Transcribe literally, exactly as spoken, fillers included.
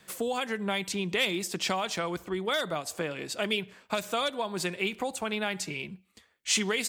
four hundred nineteen days to charge her with three whereabouts failures. I mean, her third one was in April twenty nineteen. She raced